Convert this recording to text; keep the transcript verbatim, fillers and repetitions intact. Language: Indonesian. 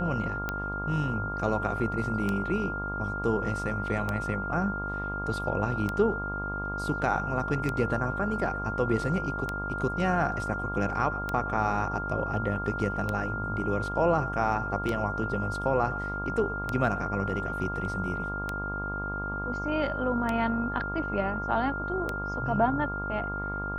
temen ya. Hmm, kalau Kak Fitri sendiri waktu S M P sama S M A terus sekolah gitu suka ngelakuin kegiatan apa nih Kak? Atau biasanya ikut-ikutnya ekstrakurikuler apa Kak? Atau ada kegiatan lain di luar sekolah Kak? Tapi yang waktu zaman sekolah itu gimana Kak kalau dari Kak Fitri sendiri? Aku sih lumayan aktif ya, soalnya aku tuh suka hmm. banget kayak